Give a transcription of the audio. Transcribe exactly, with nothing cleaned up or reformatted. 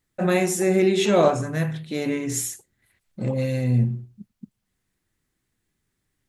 mais eh, religiosa, né? Porque eles